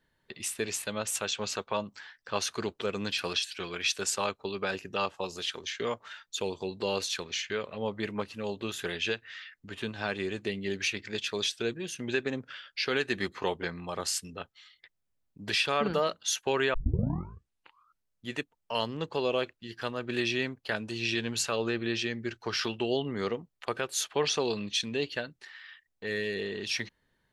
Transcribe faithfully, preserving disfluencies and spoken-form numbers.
ister istemez saçma sapan kas gruplarını çalıştırıyorlar. İşte sağ kolu belki daha fazla çalışıyor, sol kolu daha az çalışıyor. Ama bir makine olduğu sürece bütün her yeri dengeli bir şekilde çalıştırabiliyorsun. Bir de benim şöyle de bir problemim var aslında. Hı. Dışarıda spor yap, gidip anlık olarak yıkanabileceğim, kendi hijyenimi sağlayabileceğim bir koşulda olmuyorum. Fakat spor salonunun içindeyken, eee, çünkü